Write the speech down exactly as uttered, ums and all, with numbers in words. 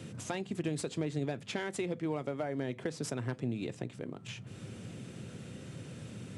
Thank you for doing such an amazing event for charity. Hope you all have a very Merry Christmas and a Happy New Year. Thank you very much.